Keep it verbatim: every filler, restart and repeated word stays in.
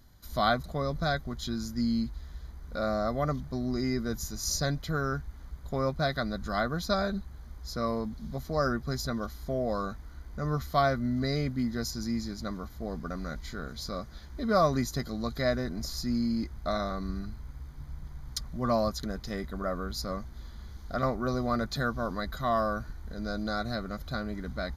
five coil pack, which is the, uh, I want to believe it's the center coil pack on the driver's side. So before I replace number four, number five may be just as easy as number four, but I'm not sure. So maybe I'll at least take a look at it and see um, what all it's going to take or whatever. So I don't really want to tear apart my car and then not have enough time to get it back